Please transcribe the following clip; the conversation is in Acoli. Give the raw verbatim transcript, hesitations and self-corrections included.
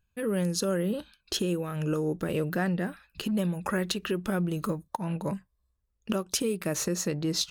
Rwenzori tye i wang lobo pa Uganda ki Democratic Republic of Congo dok tye i Kasese District.